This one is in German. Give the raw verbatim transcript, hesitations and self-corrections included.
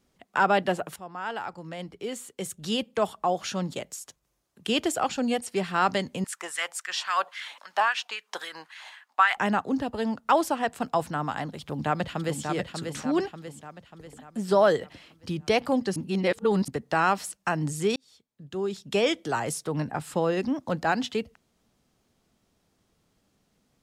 Aber das formale Argument ist, es geht doch auch schon jetzt. Geht es auch schon jetzt? Wir haben ins Gesetz geschaut und da steht drin, bei einer Unterbringung außerhalb von Aufnahmeeinrichtungen, damit haben wir es hier zu tun, soll die Deckung des Mindestlohnbedarfs an sich durch Geldleistungen erfolgen und dann steht